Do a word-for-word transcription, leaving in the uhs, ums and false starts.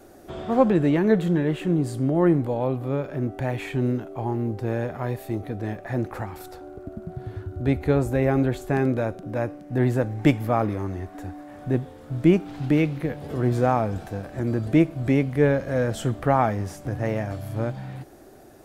Probably the younger generation is more involved and passionate on the, I think, the handcraft, because they understand that, that there is a big value on it. The big, big result and the big, big uh, surprise that I have